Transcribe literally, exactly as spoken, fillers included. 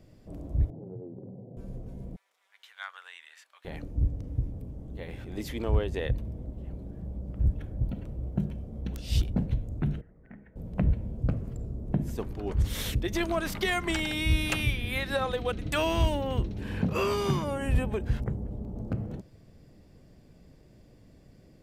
I cannot believe this. Okay. Okay, at least we know where it's at. Shit. Some bull. They just want to scare me. It's all they want to do. Oh,